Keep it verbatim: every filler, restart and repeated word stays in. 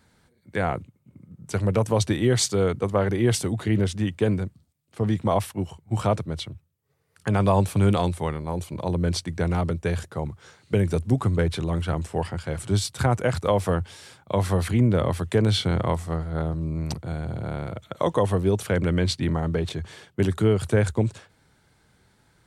ja, zeg maar, dat, was de eerste, dat waren de eerste Oekraïners die ik kende. Van wie ik me afvroeg, hoe gaat het met ze? En aan de hand van hun antwoorden, aan de hand van alle mensen die ik daarna ben tegengekomen, ben ik dat boek een beetje langzaam voor gaan geven. Dus het gaat echt over, over vrienden, over kennissen, over, um, uh, ook over wildvreemde mensen die je maar een beetje willekeurig tegenkomt.